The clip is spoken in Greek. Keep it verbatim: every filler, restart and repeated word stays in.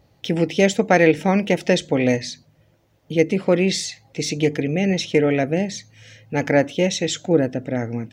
και βουτιές στο παρελθόν και αυτές πολλές, γιατί χωρίς τις συγκεκριμένες χειρολαβές να κρατιέσαι σκούρα τα πράγματα.